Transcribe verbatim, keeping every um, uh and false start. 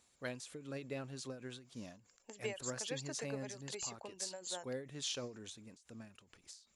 Ransford laid down his letters again, and thrusting his hands in his pockets, squared his shoulders against the mantelpiece.